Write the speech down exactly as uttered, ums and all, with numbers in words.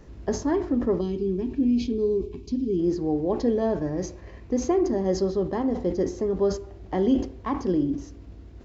Aside from providing recreational activities for water lovers, the centre has also benefited Singapore's elite athletes.